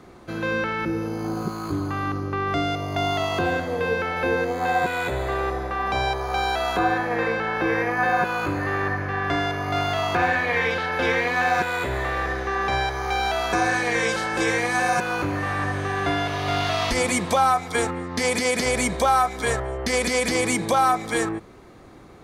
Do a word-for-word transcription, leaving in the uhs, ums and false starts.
Diddy boppin', diddy diddy boppin', diddy diddy boppin'.